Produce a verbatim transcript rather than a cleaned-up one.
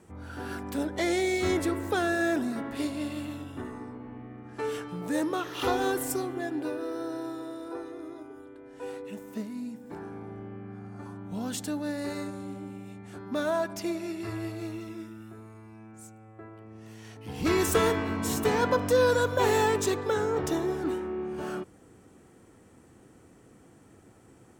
The angel finally appeared, then my heart surrendered, and faith washed away my tears. He said, step up to the magic mountain.